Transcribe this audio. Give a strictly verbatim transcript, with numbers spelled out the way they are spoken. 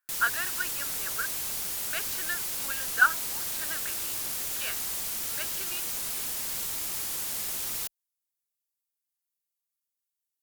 اگر بہٕ یِم نِمہٕ مےٚ چھِنہٕ کُل دہ وُہ چھِنہٕ مےٚ نِنۍ کینٛہہ مےٚ چھِ نِنۍ